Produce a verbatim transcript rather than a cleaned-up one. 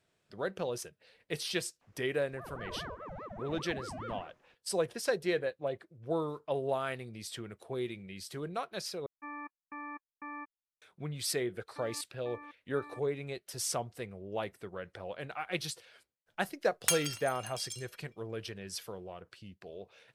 The red pill isn't. It's just data and information. Religion is not. So like this idea that like we're aligning these two and equating these two, and not necessarily when you say the Christ pill, you're equating it to something like the red pill. And I, I just, I think that plays down how significant religion is for a lot of people.